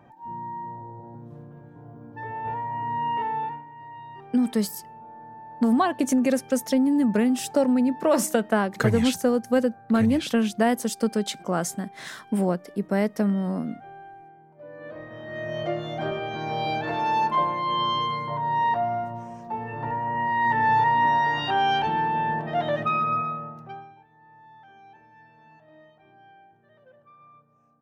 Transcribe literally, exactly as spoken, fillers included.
Ну, то есть, ну, в маркетинге распространены брейнштормы не просто так, Конечно. Потому что вот в этот момент Конечно. Рождается что-то очень классное. Вот, и поэтому...